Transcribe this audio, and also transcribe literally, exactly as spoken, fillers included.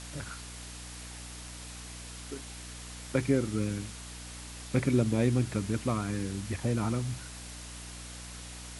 فاكر فاكر لما ايمن كان بيطلع بيحيي العلم.